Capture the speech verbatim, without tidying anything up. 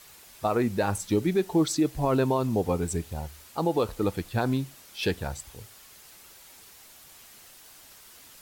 برای دستیابی به کرسی پارلمان مبارزه کرد، اما با اختلاف کمی شکست خورد.